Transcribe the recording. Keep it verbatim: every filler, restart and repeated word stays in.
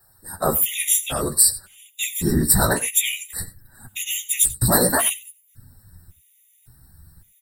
a few notes, if you tell it a joke, and you just play that.